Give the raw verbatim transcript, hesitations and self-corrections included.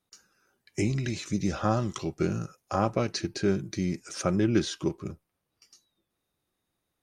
Ähnlich wie die Hahn-Gruppe arbeitete die Vanillis-Gruppe.